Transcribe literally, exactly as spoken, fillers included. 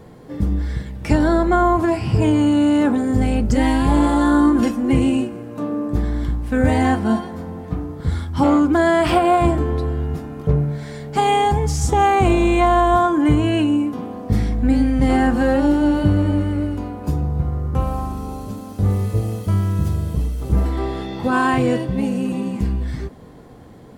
Come over here and lay down with me forever. Hold my hand and say I'll leave me never. Quiet me.